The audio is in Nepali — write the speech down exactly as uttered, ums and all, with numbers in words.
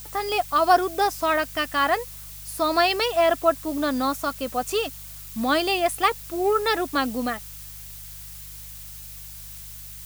विमानले अवरुद्ध सडकका कारण समयमै एयरपोर्ट पुग्न नसकेपछि मैले यसलाई पूर्ण रूपमा गुमाएँ।